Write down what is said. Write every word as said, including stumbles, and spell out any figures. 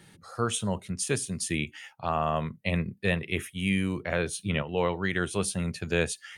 personal consistency. Um, and and if you, as you know, loyal readers listening to this,